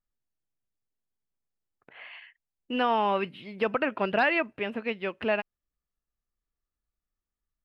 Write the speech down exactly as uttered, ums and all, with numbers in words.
No, y- yo por el contrario pienso que yo claramente